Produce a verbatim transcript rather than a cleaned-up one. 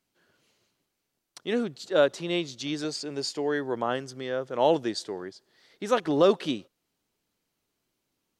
You know who uh, teenage Jesus in this story reminds me of, in all of these stories? He's like Loki.